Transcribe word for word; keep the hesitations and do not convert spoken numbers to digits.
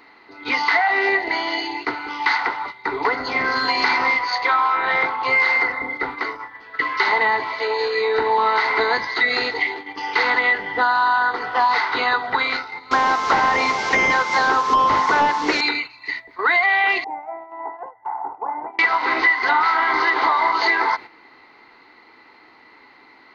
You save me, but when you leave it's gone again. And then I see you on the street, getting bombs, I get weak. My body feels I'm on my feet. Break when he opens his arms and holds you.